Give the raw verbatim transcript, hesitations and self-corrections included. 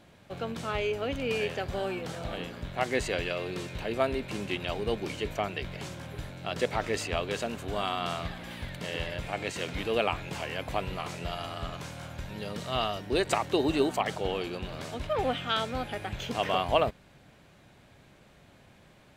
咁快好似就播完啦。係拍嘅時候又睇翻啲片段，有好多回憶翻嚟嘅。啊，即係拍嘅時候嘅辛苦啊，誒、呃、拍嘅時候遇到嘅難題啊、困難啊，咁樣啊，每一集都好似好快過去咁啊。我驚我會喊咯，睇大結局。係嘛？可能。